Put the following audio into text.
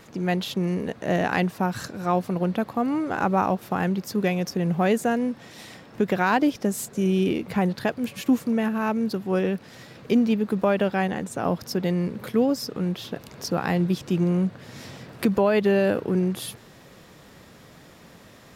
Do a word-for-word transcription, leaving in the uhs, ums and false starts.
die Menschen äh, einfach rauf und runter kommen, aber auch vor allem die Zugänge zu den Häusern begradigt, dass die keine Treppenstufen mehr haben, sowohl in die Gebäude rein als auch zu den Klos und zu allen wichtigen Gebäude und